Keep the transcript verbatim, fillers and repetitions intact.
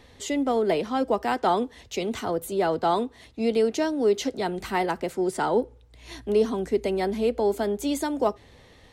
宣布離開國家黨，轉投自由黨，預料將會出任泰勒嘅副手。呢項決定引起部分資深國